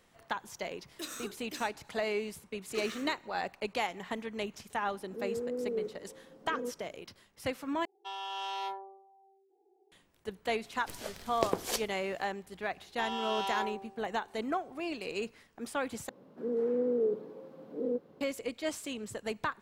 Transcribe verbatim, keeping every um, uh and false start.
that stage. B B C tried to close the B B C Asian network. Again, one hundred eighty thousand Facebook signatures. That stayed. So from my the, those chaps at the top, you know, um, the Director General, Danny, people like that, they're not really, I'm sorry to say, because it just seems that they back